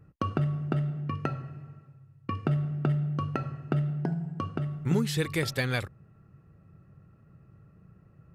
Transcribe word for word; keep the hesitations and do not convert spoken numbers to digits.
Muy cerca está en la